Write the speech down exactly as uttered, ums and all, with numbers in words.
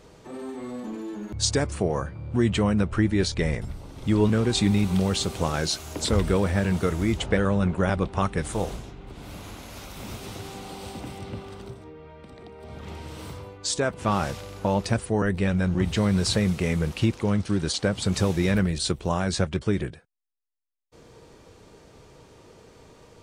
Step four. Rejoin the previous game. You will notice you need more supplies, so go ahead and go to each barrel and grab a pocket full. Step five. Alt F four again, then rejoin the same game and keep going through the steps until the enemy's supplies have depleted.